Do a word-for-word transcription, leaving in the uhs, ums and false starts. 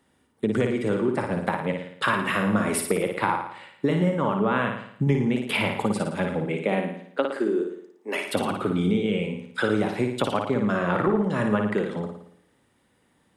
เพื่อนๆที่เธอรู้จักต่างๆเนี่ยผ่านทาง MySpace ครับและแน่นอนว่าหนึ่งในแขกคนสำคัญของเมแกนก็คือนายจอร์จคนนี้นี่เองเธออยากให้จอร์จเนี่ยมาร่วมงานวันเกิดของ